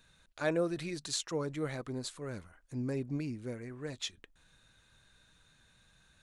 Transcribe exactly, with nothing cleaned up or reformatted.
I know that he has destroyed your happiness forever and made me very wretched.